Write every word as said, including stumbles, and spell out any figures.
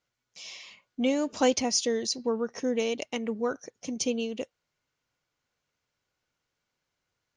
New playtesters were recruited and work continued.